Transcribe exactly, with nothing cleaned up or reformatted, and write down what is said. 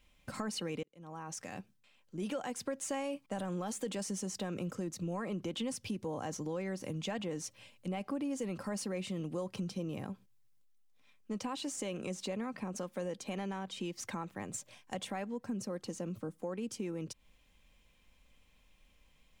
incarcerated in Alaska. Legal experts say that unless the justice system includes more Indigenous people as lawyers and judges, inequities in incarceration will continue. Natasha Singh is general counsel for the Tanana Chiefs Conference, a tribal consortium for forty-two